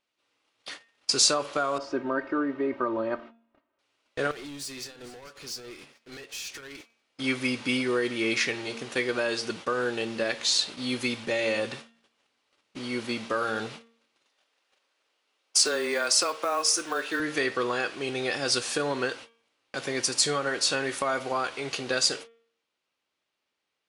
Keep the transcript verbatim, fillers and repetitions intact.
It's a self-ballasted mercury vapor lamp. They don't use these anymore because they emit straight U V B radiation. You can think of that as the burn index. U V bad, U V burn. It's a uh, self-ballasted mercury vapor lamp, meaning it has a filament. I think it's a two hundred seventy-five watt incandescent